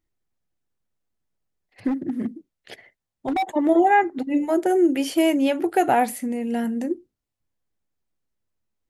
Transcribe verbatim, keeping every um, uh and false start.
Ama tam olarak duymadığın bir şeye niye bu kadar sinirlendin?